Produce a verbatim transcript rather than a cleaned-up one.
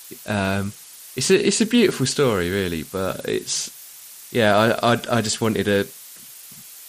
Um, it's a it's a beautiful story, really, but it's yeah. I I, I just wanted a